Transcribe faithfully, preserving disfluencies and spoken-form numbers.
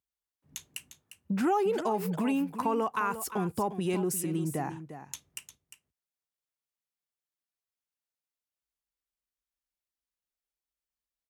Drawing, Drawing of green, of green color arts on top on yellow, top cylinder. yellow cylinder.